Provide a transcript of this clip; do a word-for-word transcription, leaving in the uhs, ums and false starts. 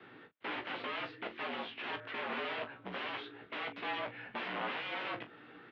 This is Phil's Chapter One, Verse eighteen.